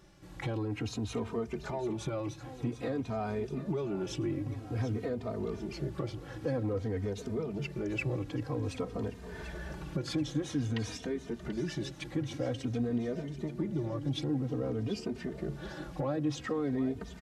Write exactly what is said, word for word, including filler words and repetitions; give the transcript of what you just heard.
cattle interests and so forth that call themselves the Anti-Wilderness League. They have the Anti-Wilderness League. Of course, they have nothing against the wilderness, but they just want to take all the stuff on it. But since this is the state that produces kids faster than any other, I think we'd be more concerned with a rather distant future. Why destroy the